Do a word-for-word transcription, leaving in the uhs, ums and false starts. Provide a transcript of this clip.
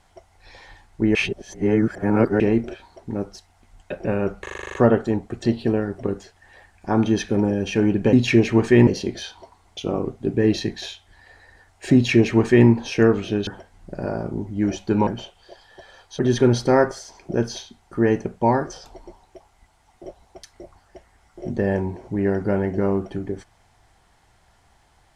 we are in a shape, not a product in particular, but I'm just gonna show you the features within basics. So the basics features within services um, use the most. So we're just gonna start. Let's create a part. Then we are gonna go to the